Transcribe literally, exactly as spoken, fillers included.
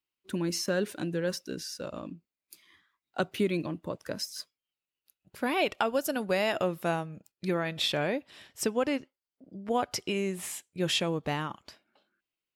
to myself, and the rest is um, appearing on podcasts. Great. I wasn't aware of um, your own show. So what, did, what is your show about?